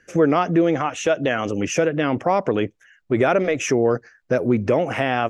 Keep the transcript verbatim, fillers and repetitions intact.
If we're not doing hot shutdowns and we shut it down properly, we got to make sure that we don't have